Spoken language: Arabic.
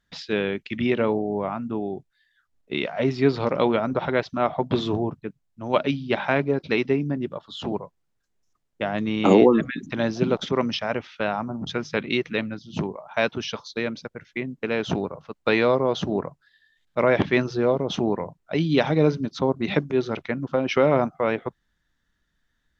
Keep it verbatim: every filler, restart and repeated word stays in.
نفس كبيرة وعنده عايز يظهر قوي، عنده حاجة اسمها حب الظهور كده، ان هو اي حاجة تلاقيه دايما يبقى في الصورة. يعني هو لما تنزل لك صورة مش عارف عمل مسلسل ايه تلاقيه منزل صورة، حياته الشخصية مسافر فين تلاقي صورة، في الطيارة صورة، رايح فين زيارة صورة، اي حاجة لازم يتصور، بيحب يظهر كأنه فاهم شوية هنح- هيحط